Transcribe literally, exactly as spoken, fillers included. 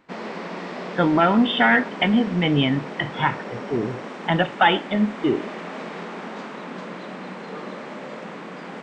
The loan shark and his minions attack the two, and a fight ensues.